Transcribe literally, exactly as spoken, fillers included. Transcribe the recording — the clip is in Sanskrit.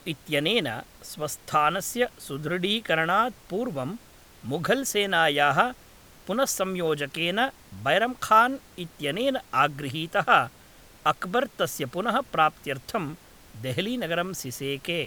इत्यनेन स्वस्थानस्य सुदृढीकरणात् पूर्वं मुघल्सेनायाः पुनःसंयोजकेन बैरम् खान् इत्यनेन आगृहीतः अक्बर् तस्य पुनः प्राप्त्यर्थं देहलीनगरं सिसेके।